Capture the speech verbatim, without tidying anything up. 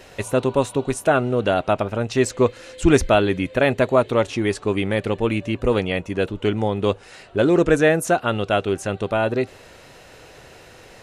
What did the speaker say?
È stato posto quest'anno da Papa Francesco sulle spalle di trentaquattro arcivescovi metropoliti provenienti da tutto il mondo. La loro presenza, ha notato il Santo Padre,